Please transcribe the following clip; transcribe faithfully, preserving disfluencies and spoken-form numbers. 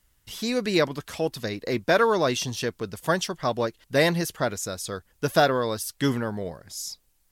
he would be able to cultivate a better relationship with the French Republic than his predecessor, the Federalist Gouverneur Morris.